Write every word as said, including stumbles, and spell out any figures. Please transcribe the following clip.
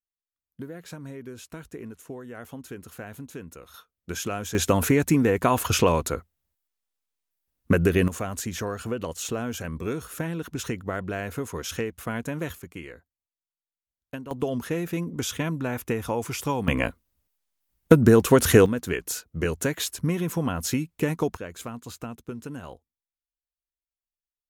De werkzaamheden starten in het voorjaar van twintig vijfentwintig. De sluis is dan veertien weken afgesloten. Met de renovatie zorgen we dat sluis en brug veilig beschikbaar blijven voor scheepvaart en wegverkeer. En dat de omgeving beschermd blijft tegen overstromingen. Het beeld wordt geel met wit. Beeldtekst, meer informatie, kijk op rijkswaterstaat punt n l.